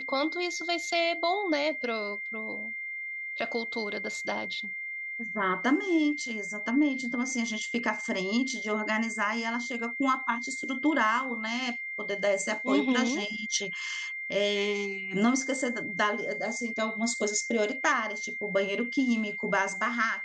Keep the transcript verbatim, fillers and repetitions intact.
quanto isso vai ser bom, né, pro, pro, pra cultura da cidade. Exatamente, exatamente. Então, assim, a gente fica à frente de organizar e ela chega com a parte estrutural, né? Poder dar esse apoio para a Uhum, gente. É, não esquecer da, da- assim, de algumas coisas prioritárias, tipo banheiro químico, as barracas.